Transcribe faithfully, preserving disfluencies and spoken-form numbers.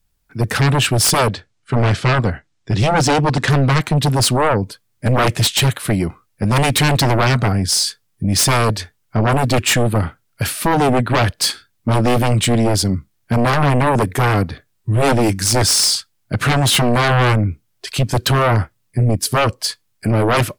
The Kaddish was said for my father, that he was able to come back into this world and write this check for you. And then he turned to the rabbis and he said, I want to do tshuva. I fully regret my leaving Judaism. And now I know that God really exists. I promise from now on to keep the Torah and mitzvot. And my wife